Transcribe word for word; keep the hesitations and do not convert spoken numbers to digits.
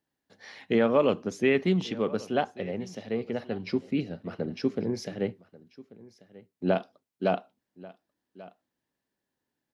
هي غلط، بس هي تمشي ب بس لأ، العين السحرية كده إحنا بنشوف فيها، ما إحنا بنشوف العين السحرية. لأ، لأ، لأ.